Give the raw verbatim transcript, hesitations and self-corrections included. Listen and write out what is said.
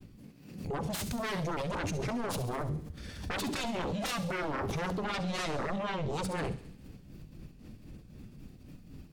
오피스 투어를 좀 얘기를 좀 해보려고. 어쨌든 뭐 이게 뭐 가락동아리의 업무 이설